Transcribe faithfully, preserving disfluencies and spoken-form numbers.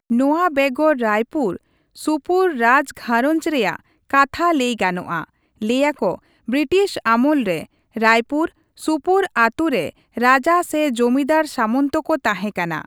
ᱱᱚᱣᱟ ᱵᱮᱜᱚᱨ ᱨᱟᱭᱯᱩᱨ ᱥᱩᱯᱩᱨ ᱨᱟᱡᱽᱜᱷᱟᱨᱚᱸᱡᱽ ᱨᱮᱭᱟᱜ ᱠᱟᱛᱷᱟ ᱞᱟᱹᱭ ᱜᱟᱱᱚᱜᱼᱟ ᱾ ᱞᱟᱹᱭ ᱟᱠᱚ ᱵᱨᱤᱴᱤᱥ ᱟᱢᱚᱞ ᱨᱮ ᱨᱟᱭᱯᱩᱨ ᱥᱩᱯᱩᱨ ᱟᱛᱩ ᱨᱮ ᱨᱟᱡᱟ ᱥᱮ ᱡᱚᱢᱤᱫᱟᱨ ᱥᱟᱢᱚᱱᱛᱚ ᱠᱚ ᱛᱟᱦᱮᱸ ᱠᱟᱱᱟ ᱾